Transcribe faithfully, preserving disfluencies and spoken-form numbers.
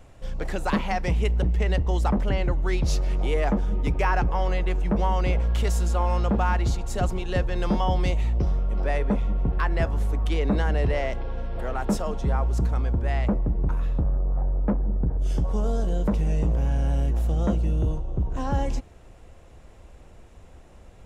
Because I haven't hit the pinnacles I plan to reach. Yeah, you gotta own it if you want it. Kisses all on the body, she tells me live in the moment. And baby, I never forget none of that. Girl, I told you I was coming back. ah. Would've came back for you. I